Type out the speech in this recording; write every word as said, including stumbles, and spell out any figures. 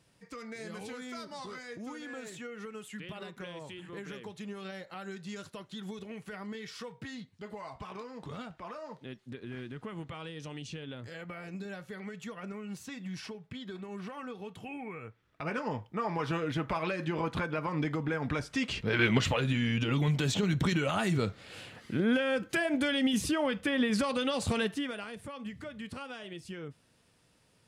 Étonné, monsieur, oui, ça m'aurait étonné. Oui, monsieur, je ne suis pas d'accord. Et je continuerai à le dire tant qu'ils voudront fermer Shopee. De quoi? Pardon? Quoi? Pardon? de, de, de quoi vous parlez, Jean-Michel? Eh ben, de la fermeture annoncée du Shopee de nos gens le retrouvent. Ah bah non, non, moi je, je parlais du retrait de la vente des gobelets en plastique. Eh ben, moi je parlais du, de l'augmentation du prix de la rave. Le thème de l'émission était les ordonnances relatives à la réforme du code du travail, messieurs.